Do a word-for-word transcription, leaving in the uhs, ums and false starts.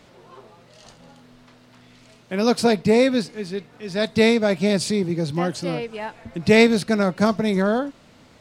And it looks like Dave is, is it, is that Dave? I can't see because Mark's not. Dave, yeah. And Dave is going to accompany her?